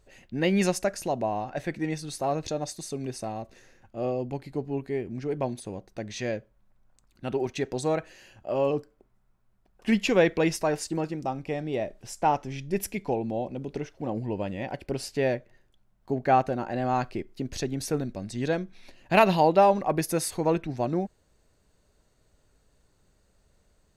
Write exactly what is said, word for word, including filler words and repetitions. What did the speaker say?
není zas tak slabá, efektivně se dostáváte třeba na sto sedmdesát, uh, boky kopulky můžou i bouncovat, takže na to určitě pozor. Uh, Klíčový playstyle s tímhletím tankem je stát vždycky kolmo, nebo trošku nauhlovaně, ať prostě koukáte na enemáky tím předním silným pancířem. Hrát hull down, abyste schovali tu vanu.